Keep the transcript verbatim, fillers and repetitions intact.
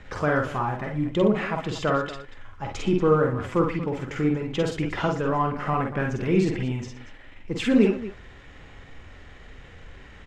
clarify that you don't have to start a taper and refer people for treatment just because they're on chronic benzodiazepines. It's really